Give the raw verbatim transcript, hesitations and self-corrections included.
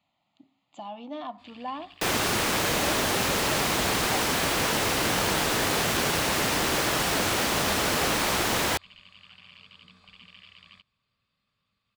Zarina Abdullah.